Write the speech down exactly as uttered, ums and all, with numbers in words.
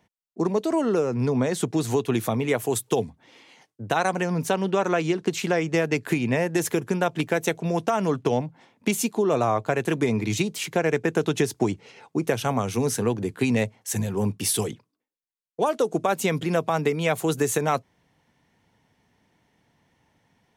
Următorul nume supus votului familiei a fost Tom. Dar am renunțat nu doar la el, cât și la ideea de câine, descărcând aplicația cu motanul Tom, pisicul ăla care trebuie îngrijit și care repetă tot ce spui. Uite, așa am ajuns în loc de câine să ne luăm pisoi. O altă ocupație în plină pandemie a fost desenat.